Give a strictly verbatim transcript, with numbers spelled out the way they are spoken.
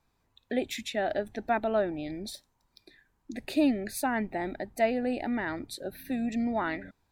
literature of the Babylonians. The king assigned them a daily amount of food and wine,